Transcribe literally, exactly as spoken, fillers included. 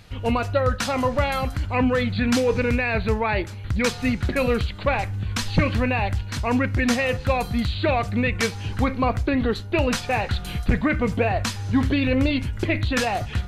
On my third time around, I'm raging more than a Nazarite. You'll see pillars cracked, children act. I'm ripping heads off these shark niggas with my fingers still attached to grip a bat. You beating me? Picture that.